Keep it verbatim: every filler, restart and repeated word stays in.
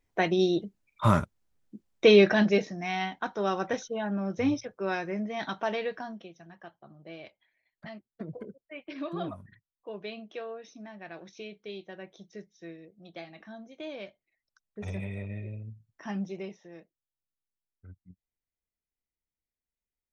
たりはい。っていう感じですね。あとは私、あの、前職は全然アパレル関係じゃなかったので、なんかそこについても、そうなんだ。こう勉強しながら教えていただきつつ、みたいな感じで進へむえ。感じです。うん